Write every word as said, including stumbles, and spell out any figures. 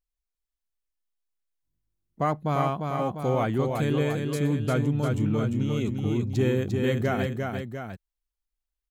Pápá ọkọ̀ ayọ́kẹ́lẹ́ tí ó gbajúmọ̀ jùlọ ní Èkó jẹ́ Berghain.